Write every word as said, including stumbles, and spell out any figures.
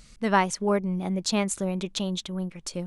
The Vice Warden and the Chancellor interchanged a wink or two.